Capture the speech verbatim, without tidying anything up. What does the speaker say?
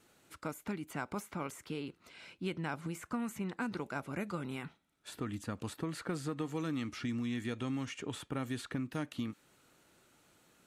w Kostolicy Apostolskiej. Jedna w Wisconsin, a druga w Oregonie. Stolica Apostolska z zadowoleniem przyjmuje wiadomość o sprawie z Kentucky.